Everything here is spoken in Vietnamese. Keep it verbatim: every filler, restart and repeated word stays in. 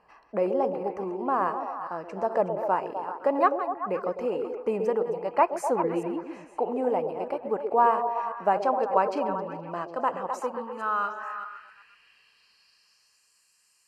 Đấy là những cái thứ mà uh, chúng ta cần phải cân nhắc để có thể tìm ra được những cái cách xử lý cũng như là những cái cách vượt qua. Và trong cái quá trình mà các bạn học sinh uh,